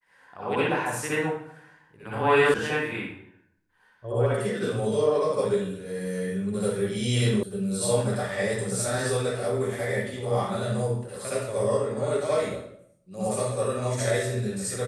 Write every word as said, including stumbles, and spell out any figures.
او ايه اللي حسنه ان هو يفضل؟ شايف ايه؟ هو اكيد الموضوع له علاقه بالمدربين وبالنظام بتاع حياته، بس انا عايز اقول لك اول حاجه اكيد هو عملها ان هو خد قرار ان هو يتغير، ان هو خد قرار ان هو مش عايز ان المسيره